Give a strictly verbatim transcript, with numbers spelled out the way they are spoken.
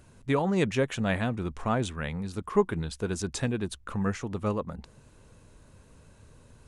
The only objection I have to the prize ring is the crookedness that has attended its commercial development.